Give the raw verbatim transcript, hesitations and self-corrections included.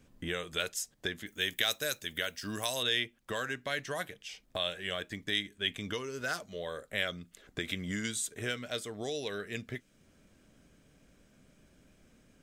You know, that's they've they've got that. They've got Jrue Holiday guarded by Dragic. Uh, you know, I think they, they can go to that more, and they can use him as a roller in pick.